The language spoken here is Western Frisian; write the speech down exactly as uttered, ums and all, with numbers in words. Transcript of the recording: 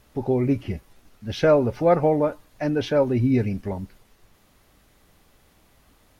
Opelkoar lykje: deselde foarholle en deselde hierynplant.